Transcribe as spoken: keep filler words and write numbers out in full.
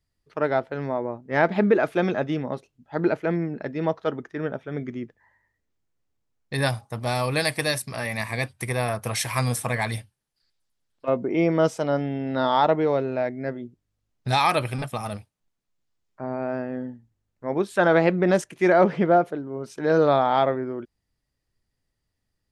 نتفرج على الفيلم مع بعض. يعني انا بحب الافلام القديمه اصلا، بحب الافلام القديمه اكتر بكتير من الافلام الجديده. ايه ده؟ طب قول لنا كده اسم، يعني حاجات كده ترشحها لنا نتفرج عليها. طب ايه مثلا، عربي ولا اجنبي؟ لا عربي، خلينا في العربي. آه... ما بص، انا بحب ناس كتير قوي بقى في الممثلين العربي دول.